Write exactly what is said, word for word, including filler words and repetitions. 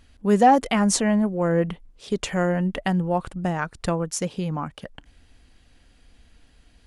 Without answering a word, he turned and walked back towards the Haymarket.